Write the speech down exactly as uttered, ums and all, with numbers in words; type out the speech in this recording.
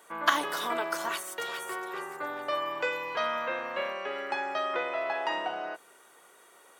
Iconoclastic.